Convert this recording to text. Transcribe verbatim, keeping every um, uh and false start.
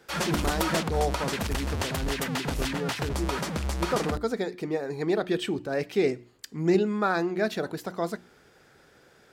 il manga dopo aver seguito per anni il bambino. Ricordo una cosa che, che, mi, che mi era piaciuta è che nel manga c'era questa cosa